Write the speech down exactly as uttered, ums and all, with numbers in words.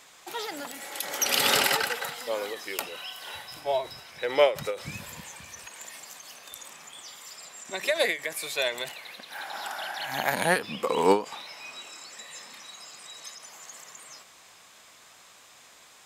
Sta facendo giù. No, non lo chiudo. Morto. È morto. Ma chiave che cazzo serve? Eh, boh.